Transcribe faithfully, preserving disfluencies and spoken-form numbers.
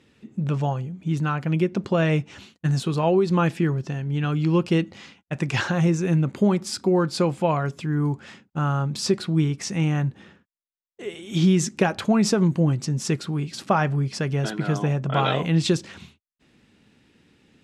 the volume. He's not going to get the play. And this was always my fear with him. You know, you look at, at the guys and the points scored so far through um, six weeks, and he's got twenty-seven points in six weeks, five weeks, I guess, I because they had the bye. And it's just,